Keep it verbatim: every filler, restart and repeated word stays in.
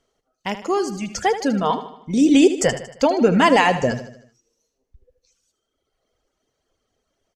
À cause du traitement, Lilith tombe malade.